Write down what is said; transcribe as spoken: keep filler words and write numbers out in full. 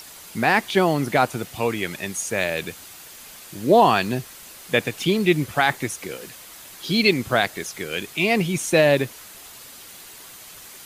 Mac Jones got to the podium and said, one, that the team didn't practice good. He didn't practice good. And he said